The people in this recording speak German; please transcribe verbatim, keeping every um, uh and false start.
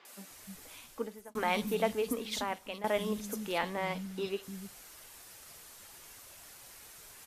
Gut, das ist auch mein Fehler gewesen. Ich schreibe generell nicht so gerne ewig